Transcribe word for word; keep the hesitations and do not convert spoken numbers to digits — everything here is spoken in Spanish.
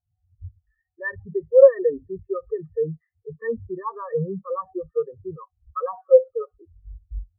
La arquitectura del edificio Kelsey está inspirada en un palacio florentino, Palazzo Strozzi.